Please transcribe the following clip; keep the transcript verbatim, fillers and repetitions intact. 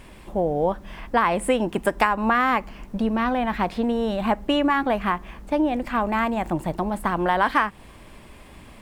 โหหลายสิ่งกิจกรรมมากดีมากเลยนะคะที่นี่แฮปปี้มากเลยค่ะถ้างั้นคราวหน้าเนี่ยสงสัยต้องมาซ้ำแล้วล่ะค่ะ